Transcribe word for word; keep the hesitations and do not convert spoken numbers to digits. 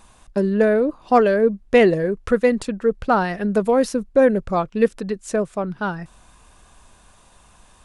A low, hollow bellow prevented reply, and the voice of Bonaparte lifted itself on high.